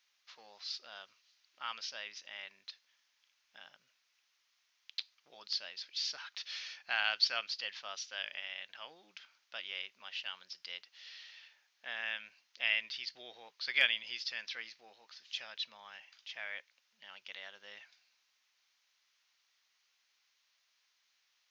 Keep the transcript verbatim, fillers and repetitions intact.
force um, armor saves and um, ward saves, which sucked. Uh, so I'm steadfast though and hold. But yeah, my shamans are dead. Um, and his warhawks, again in his turn three, his warhawks have charged my chariot. Now I get out of there.